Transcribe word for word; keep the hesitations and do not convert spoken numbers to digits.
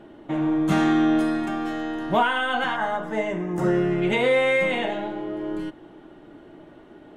while I've been waiting.